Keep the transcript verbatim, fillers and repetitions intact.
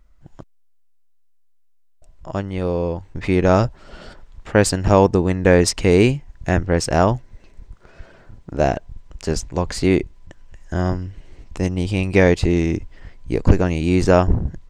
on your computer, press and hold the Windows key and press L. That just locks you. Um, then you can go to, you click on your user